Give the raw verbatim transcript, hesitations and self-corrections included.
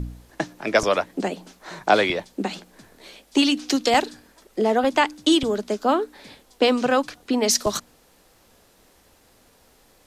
Hankaz gora. Bai. Alegia. Bai. Tilly Tuter, laurogeita hiru urteko Pembroke Pinesko